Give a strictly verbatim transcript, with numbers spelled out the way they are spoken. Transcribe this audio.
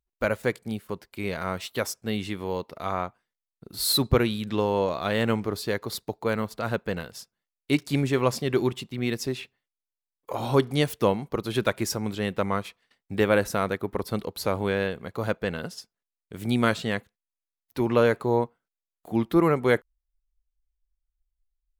perfektní fotky a šťastný život a super jídlo a jenom prostě jako spokojenost a happiness. I tím, že vlastně do určitý míry jsi hodně v tom, protože taky samozřejmě tam máš devadesát jako procent obsahuje jako happiness. Vnímáš nějak tuhle jako kulturu nebo jak